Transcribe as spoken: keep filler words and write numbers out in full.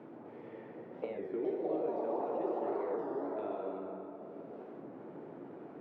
And so we'll want to tell our history here. Um,